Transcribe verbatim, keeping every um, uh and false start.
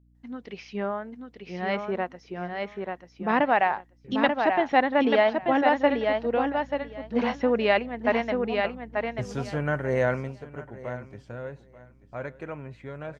desnutrición, desnutrición, una deshidratación, una deshidratación bárbara. Y me puse a pensar en realidad en cuál va a ser el futuro, cuál va a ser el futuro de la seguridad alimentaria en el mundo. Eso suena realmente preocupante, ¿sabes? Ahora que lo mencionas,